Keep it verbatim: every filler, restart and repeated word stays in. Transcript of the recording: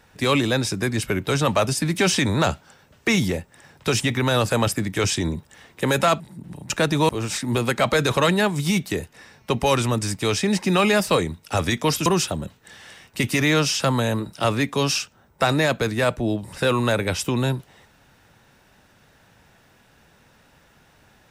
Τι όλοι λένε σε τέτοιες περιπτώσεις να πάτε στη δικαιοσύνη. Να, πήγε το συγκεκριμένο θέμα στη δικαιοσύνη. Και μετά, δεκαπέντε χρόνια, βγήκε το πόρισμα της δικαιοσύνης και είναι όλοι αθώοι. Αδίκως τους βρούσαμε. Και κυρίως αδίκως τα νέα παιδιά που θέλουν να εργαστούν